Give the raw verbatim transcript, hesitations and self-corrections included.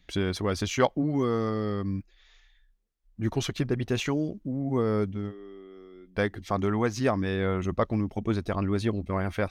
C'est, c'est, ouais, c'est sûr. Ou euh, du constructif d'habitation ou euh, de, d'ag- enfin, de loisirs, mais euh, je veux pas qu'on nous propose des terrains de loisirs où on peut rien faire.